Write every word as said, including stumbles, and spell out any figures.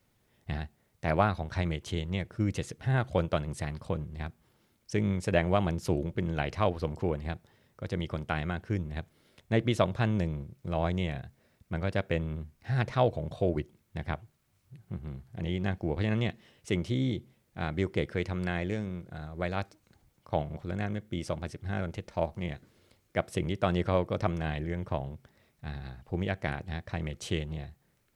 นะแต่ว่าของ climate change เนี่ยคือเจ็ดสิบห้าคนต่อ หนึ่งแสน คนนะครับซึ่งแสดงว่ามันสูงเป็นหลายเท่าพอสมควรนะครับก็จะมีคนตายมากขึ้นนะครับในปีสองพันหนึ่งร้อยเนี่ยมันก็จะเป็นห้าเท่าของโควิดนะครับอันนี้น่ากลัวเพราะฉะนั้นเนี่ยสิ่งที่บิลเกตเคยทำนายเรื่องไวรัสของโคโรนาเมื่อปีสองพันสิบห้าตอน ที อี ดี Talk เนี่ยกับสิ่งที่ตอนนี้เขาก็ทำนายเรื่องของภูมิอากาศนะ climate change เนี่ย